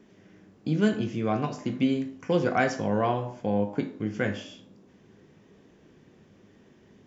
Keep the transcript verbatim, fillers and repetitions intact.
even if you are not sleepy close your eyes for a while for a quick refresh